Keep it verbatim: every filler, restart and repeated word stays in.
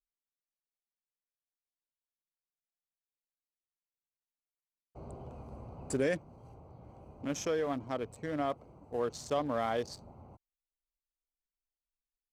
Today, I'm going to show you on how to tune up or summarize